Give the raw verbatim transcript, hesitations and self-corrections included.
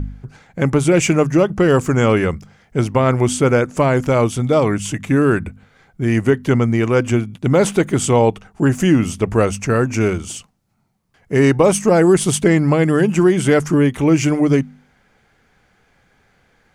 and possession of drug paraphernalia. His bond was set at five thousand dollars secured. The victim in the alleged domestic assault refused to press charges. A bus driver sustained minor injuries after a collision with a